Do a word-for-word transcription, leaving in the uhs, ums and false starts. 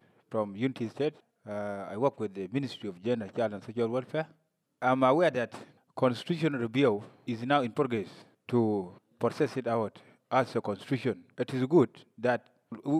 from Unity State. Uh, I work with the Ministry of Gender, Child and Social Welfare. I'm aware that constitutional review is now in progress to process it out as a constitution. It is good that